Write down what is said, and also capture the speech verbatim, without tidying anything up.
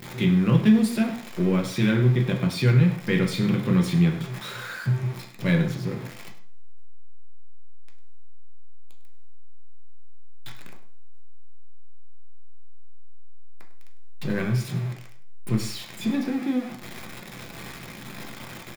que no te gusta o hacer algo que te apasione, pero sin reconocimiento. Bueno, eso es verdad. Ya ganaste. Pues tiene sentido.